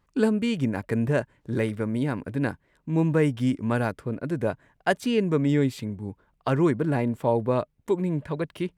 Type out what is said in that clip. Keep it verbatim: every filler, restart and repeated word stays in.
ꯂꯝꯕꯤꯒꯤ ꯅꯥꯀꯟꯗ ꯂꯩꯕ ꯃꯤꯌꯥꯝ ꯑꯗꯨꯅ ꯃꯨꯝꯕꯥꯏꯒꯤ ꯃꯔꯥꯊꯣꯟ ꯑꯗꯨꯗ ꯑꯆꯦꯟꯕ ꯃꯤꯑꯣꯏꯁꯤꯡꯕꯨ ꯑꯔꯣꯏꯕ ꯂꯥꯏꯟ ꯐꯥꯎꯕ ꯄꯨꯛꯅꯤꯡ ꯊꯧꯒꯠꯈꯤ ꯫